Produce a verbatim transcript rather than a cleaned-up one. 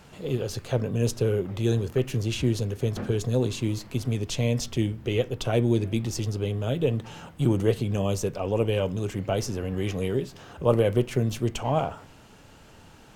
As a Cabinet Minister dealing with veterans issues and defence personnel issues gives me the chance to be at the table where the big decisions are being made, and you would recognise that a lot of our military bases are in regional areas. A lot of our veterans retire